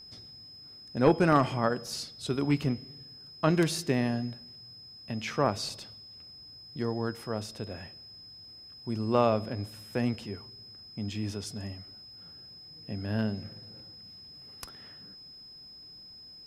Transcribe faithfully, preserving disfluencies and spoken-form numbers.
and open our hearts so that we can understand and trust your word for us today. We love and thank you in Jesus' name. Amen.